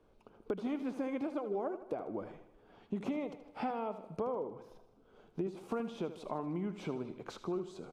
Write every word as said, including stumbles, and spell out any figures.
But James is saying it doesn't work that way. You can't have both. These friendships are mutually exclusive.